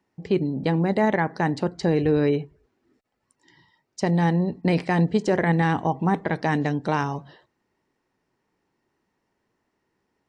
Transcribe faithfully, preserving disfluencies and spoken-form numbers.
ถิ่นยังไม่ได้รับการชดเชยเลยฉะนั้นในการพิจารณาออกมาตรการดังกล่าว